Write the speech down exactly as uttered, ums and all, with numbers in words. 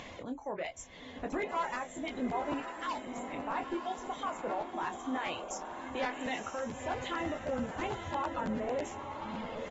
Corbett. A three-car accident involving owls sent five people to the hospital last night. The accident occurred sometime before nine o'clock on Norris